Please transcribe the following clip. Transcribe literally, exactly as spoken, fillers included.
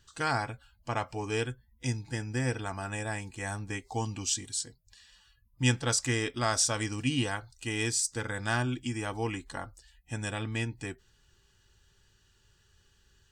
buscar para poder entender la manera en que han de conducirse. Mientras que la sabiduría, que es terrenal y diabólica, generalmente